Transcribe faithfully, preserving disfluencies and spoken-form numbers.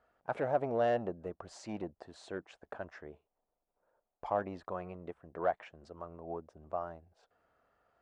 After having landed, they proceeded to search the country, parties going in different directions among the woods and vines.